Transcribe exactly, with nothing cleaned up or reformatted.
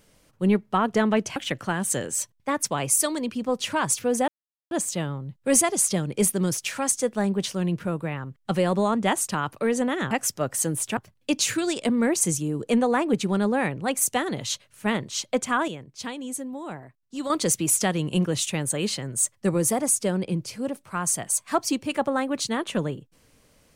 when you're bogged down by texture classes. That's why so many people trust Rosetta Stone. Rosetta Stone is the most trusted language learning program, available on desktop or as an app. Textbooks and stuff. It truly immerses you in the language you want to learn, like Spanish, French, Italian, Chinese, and more. You won't just be studying English translations. The Rosetta Stone intuitive process helps you pick up a language naturally.